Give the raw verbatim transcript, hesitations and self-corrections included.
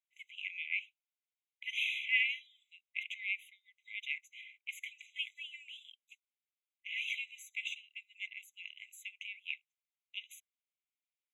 the P M I. But how a Drive Forward project is completely unique. I have a special element as well, and so do you. Also,